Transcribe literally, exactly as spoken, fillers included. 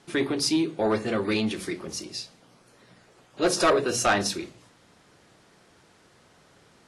frequency or within a range of frequencies. Let's start with the sine suite.